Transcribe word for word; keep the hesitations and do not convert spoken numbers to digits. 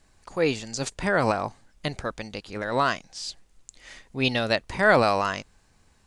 equations of parallel and perpendicular lines. We know that parallel lines